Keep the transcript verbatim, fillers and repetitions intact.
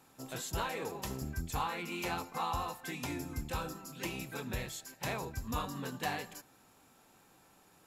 A snail, tidy up after you, don't leave a mess, help mum and dad.